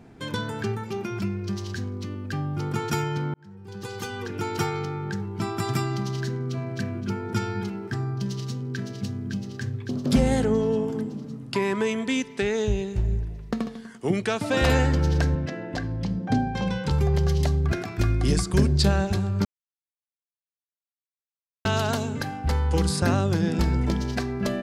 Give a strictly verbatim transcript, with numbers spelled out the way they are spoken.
Quiero que me invite un café y escuchar por saber